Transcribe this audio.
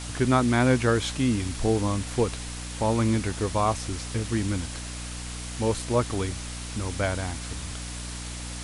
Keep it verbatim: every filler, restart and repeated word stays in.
We could not manage our ski and pulled on foot, falling into crevasses every minute. Most luckily, no bad accident.